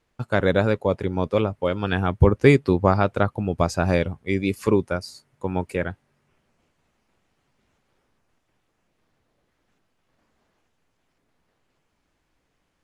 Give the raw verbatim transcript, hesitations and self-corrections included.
Las carreras de cuatrimoto las puedes manejar por ti y tú vas atrás como pasajero y disfrutas como quieras.